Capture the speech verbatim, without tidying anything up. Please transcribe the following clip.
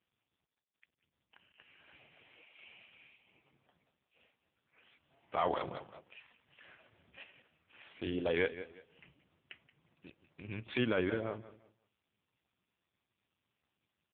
Está bueno. Sí, la idea. Sí, la idea.